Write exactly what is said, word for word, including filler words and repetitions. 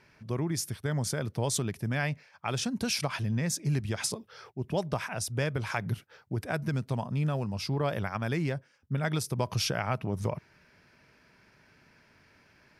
ضروري استخدام وسائل التواصل الاجتماعي علشان تشرح للناس اللي بيحصل وتوضح أسباب الحجر وتقدم الطمأنينة والمشورة العملية من أجل استباق الشائعات والذعر.